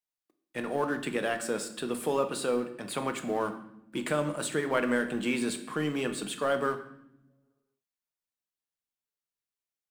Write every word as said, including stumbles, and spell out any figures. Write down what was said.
In order to get access to the full episode and so much more, become a Straight White American Jesus Premium subscriber